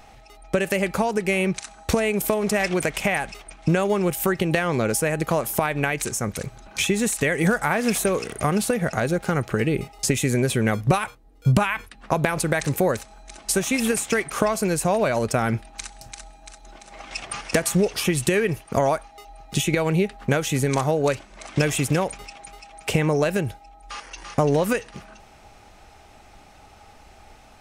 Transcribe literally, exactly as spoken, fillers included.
But if they had called the game playing phone tag with a cat, no one would freaking download it. So they had to call it Five Nights at something. She's just staring. Her eyes are so, honestly, her eyes are kind of pretty. See, she's in this room now. Bop, bop. I'll bounce her back and forth. So she's just straight crossing this hallway all the time. That's what she's doing. All right. Did she go in here? No, she's in my hallway. No, she's not. Cam eleven. I love it.